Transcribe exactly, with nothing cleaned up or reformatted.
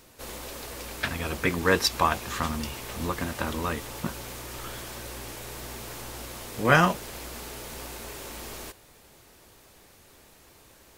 I got a big red spot in front of me. I'm looking at that light. Well,